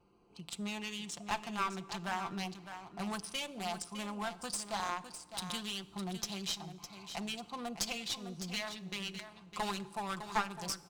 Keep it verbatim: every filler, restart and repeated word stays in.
the community's economic development, and within this, we're going to work with staff to do the implementation. And the implementation is a very big, going forward part of this